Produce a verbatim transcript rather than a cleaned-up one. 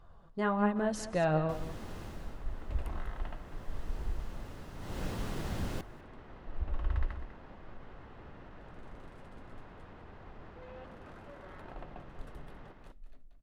Now I must go.